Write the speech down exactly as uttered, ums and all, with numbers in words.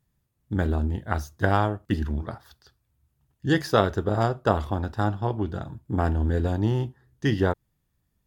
ملانی از در بیرون رفت. یک ساعت بعد در خانه تنها بودم. من و ملانی دیگر